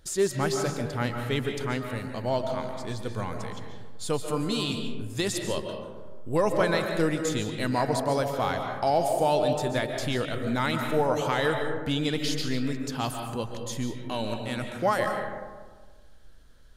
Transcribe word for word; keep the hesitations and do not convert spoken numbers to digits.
This is my second time favorite time frame of all comics, is the Bronze Age. So for me, this book, Werewolf by Night thirty-two and Marvel Spotlight five all fall into that tier of nine four or higher, being an extremely tough book to own and acquire.